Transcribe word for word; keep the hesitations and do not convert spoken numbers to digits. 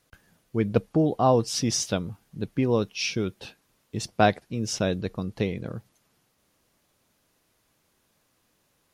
With the pull-out system, the pilot chute is packed inside the container.